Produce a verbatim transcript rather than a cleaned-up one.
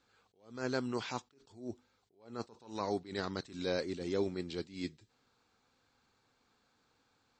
وما لم نحققه ونتطلع بنعمة الله إلى يوم جديد.